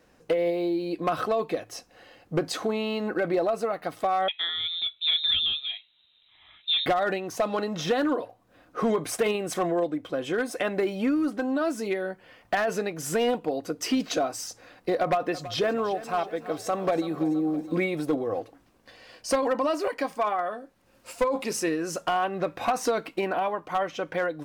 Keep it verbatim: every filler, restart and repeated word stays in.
a machloket between Rabbi Elazar HaKafar regarding someone in general who abstains from worldly pleasures, and they use the Nazir as an example to teach us about this general topic of somebody who leaves the world. So Rabbi Elazar HaKafar focuses on the pasuk in our Parsha Perek